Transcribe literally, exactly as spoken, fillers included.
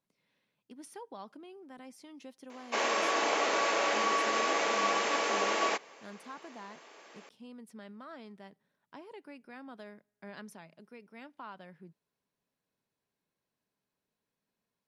It was so welcoming that I soon drifted away. And on top of that, it came into my mind that I had a great grandmother, or I'm sorry, a great grandfather who